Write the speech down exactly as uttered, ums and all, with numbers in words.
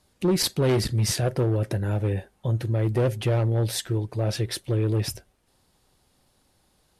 Please place Misato Watanabe onto my Def Jam Old School Classics playlist.